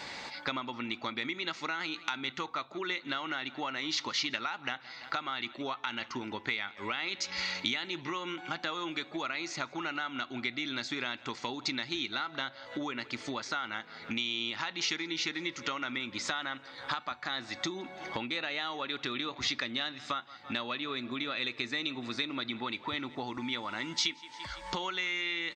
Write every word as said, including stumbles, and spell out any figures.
Kama ambavyo nilikwambia, mimi nafurahi ametoka kule, naona alikuwa anaishi kwa shida, labda kama alikuwa anatuongopea, right? Yani bro, hata wewe ungekuwa rais, hakuna namna ungedeal na sura tofauti na hii, labda uwe na kifua sana. Ni hadi ishirini ishirini tutaona mengi sana hapa, kazi tu. Hongera yao walioteuliwa kushika nyadhifa na walioenguliwa, elekezeni nguvu zenu majimboni kwenu kuwahudumia wananchi. Pole